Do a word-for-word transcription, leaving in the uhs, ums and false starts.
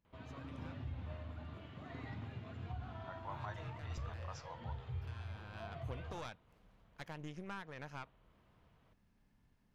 Как вам моя песня про свободу? ผลตรวจอาการดีขึ้นมากเลยนะครับ